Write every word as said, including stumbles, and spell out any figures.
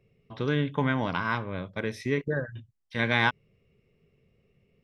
Tudo a gente comemorava, parecia que ia, que ia ganhar.